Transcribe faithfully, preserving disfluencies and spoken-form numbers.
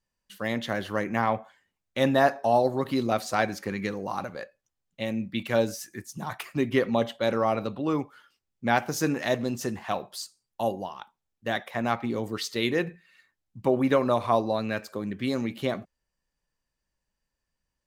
franchise right now. And that all rookie left side is going to get a lot of it. And because it's not going to get much better out of the blue, Matheson and Edmondson helps a lot. That cannot be overstated, but we don't know how long that's going to be. And we can't